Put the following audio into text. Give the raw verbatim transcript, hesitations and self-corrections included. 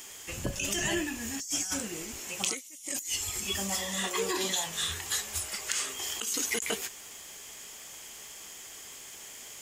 Ito ano naman na sisol yun? Hindi ka marunong maglutunan.